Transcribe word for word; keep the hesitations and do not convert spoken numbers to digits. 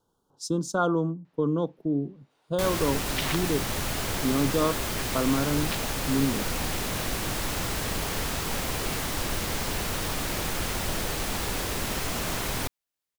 Sine Saloum ko nokku heewɗo juuɗe Niodior, Palmarin, Lingué.